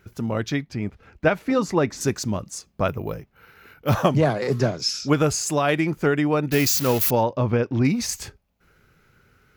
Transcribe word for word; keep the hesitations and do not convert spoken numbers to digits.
to March eighteenth. That feels like six months, by the way. Um, yeah, it does. With a sliding thirty-one day snowfall of at least